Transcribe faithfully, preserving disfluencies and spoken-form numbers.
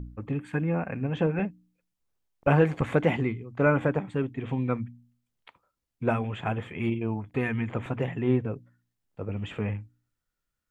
قلت لك ثانيه ان انا شغال. راح قالت لي طب فاتح ليه؟ قلت لها انا فاتح وسايب التليفون جنبي. لا ومش عارف ايه وبتعمل، طب فاتح ليه؟ طب طب انا مش فاهم.